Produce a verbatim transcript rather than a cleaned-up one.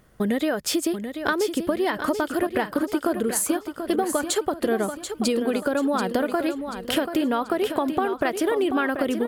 ମନରେ ଅଛି ଯେ ଆମେ କିପରି ଆଖପାଖର ପ୍ରାକୃତିକ ଦୃଶ୍ୟ ଏବଂ ଗଛପତ୍ରର ଯେଉଁଗୁଡ଼ିକର ମୁଁ ଆଦର କରେ କ୍ଷତି ନ କରି କମ୍ପାଉଣ୍ଡ ପ୍ରାଚୀର ନିର୍ମାଣ କରିବୁ।